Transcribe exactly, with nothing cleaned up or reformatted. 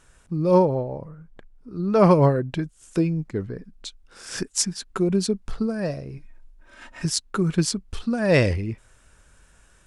Lord, Lord, to think of it. It's as good as a play. As good as a play.